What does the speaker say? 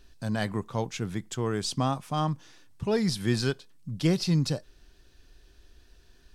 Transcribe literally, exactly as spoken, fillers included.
an Agriculture Victoria Smart Farm, please visit, get into